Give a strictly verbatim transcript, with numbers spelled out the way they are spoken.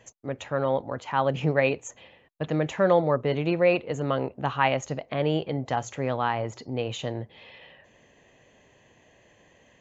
maternal mortality rates, but the maternal morbidity rate is among the highest of any industrialized nation.